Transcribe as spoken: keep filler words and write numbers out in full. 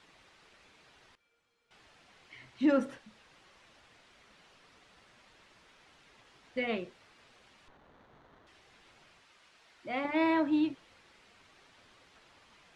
Justo, sei. É horrível.